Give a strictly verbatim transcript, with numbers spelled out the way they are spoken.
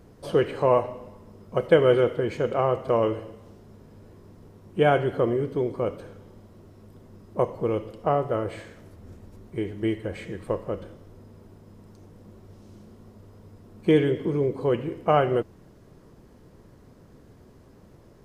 Az, hogyha a te vezetésed által járjuk a mi utunkat, akkor ott áldás és békesség fakad. Kérünk, Urunk, hogy áldj meg